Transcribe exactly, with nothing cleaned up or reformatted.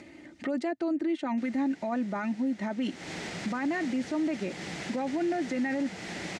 ᱯᱨᱚᱡᱟᱛᱚᱱᱛᱨᱤ ᱥᱚᱝᱵᱤᱫᱷᱟᱱ ᱚᱞ ᱵᱟᱝ ᱦᱩᱭ ᱫᱷᱟᱹᱵᱤᱡ ᱵᱟᱱᱟᱨ ᱫᱤᱥᱚᱢ ᱨᱮᱜᱮ ᱜᱚᱵᱷᱚᱨᱱᱚᱨ ᱡᱮᱱᱟᱨᱮᱞ